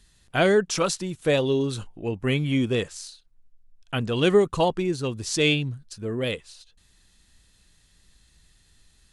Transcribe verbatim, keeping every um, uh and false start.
Our trusty fellows will bring you this, and deliver copies of the same to the rest.